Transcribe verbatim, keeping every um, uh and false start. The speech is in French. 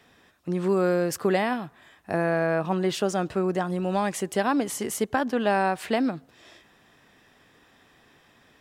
au niveau euh, scolaire, euh, rendre les choses un peu au dernier moment, et cetera. Mais c'est, c'est pas de la flemme.